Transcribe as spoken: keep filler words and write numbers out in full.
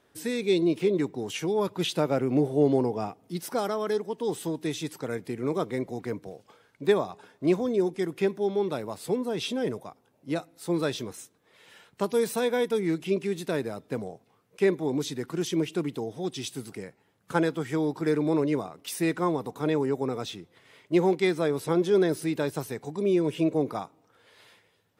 制限に権力を掌握したがる無法者がいつか現れることを想定し作られているのが現行憲法。では、日本における憲法問題は存在しないのか。いや、存在します。たとえ災害という緊急事態であっても、憲法無視で苦しむ人々を放置し続け、金と票をくれる者には規制緩和と金を横流し、日本経済をさんじゅうねん衰退させ、国民を貧困化。